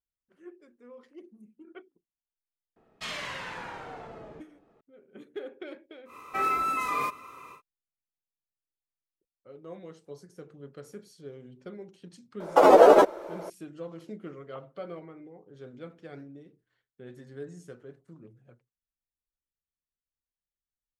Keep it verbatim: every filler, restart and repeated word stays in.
C'était horrible. Euh, non, moi je pensais que ça pouvait passer parce que j'avais vu tellement de critiques positives. Même si c'est le genre de film que je regarde pas normalement. Et j'aime bien Pierre Ninet. J'avais été dit, vas-y, ça peut être cool.